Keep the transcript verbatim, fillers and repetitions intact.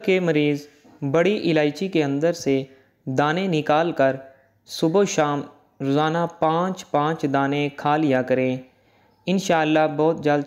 के मरीज़ बड़ी इलायची के अंदर से दाने निकाल कर सुबह शाम रोज़ाना पाँच पाँच दाने खा लिया करें। इंशाअल्लाह बहुत जल्द